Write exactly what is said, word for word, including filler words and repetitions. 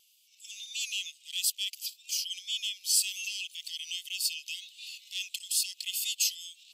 un minim respect și un minim semnal pe care noi vrem să-l dăm pentru sacrificiu